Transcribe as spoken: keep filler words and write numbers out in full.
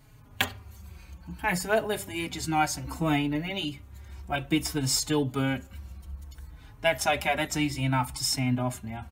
Okay, so that left the edges nice and clean, and any like bits that are still burnt, that's okay, that's easy enough to sand off now.